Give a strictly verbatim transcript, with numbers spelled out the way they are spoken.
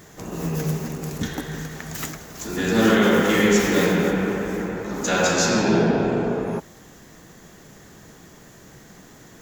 대사를 기획했을 때 각자 제 신호